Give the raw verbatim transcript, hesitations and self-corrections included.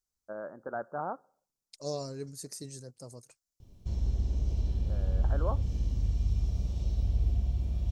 آه، انت لعبتها؟ اه ريمبو سيكس سيج لعبتها فترة. آه، حلوة.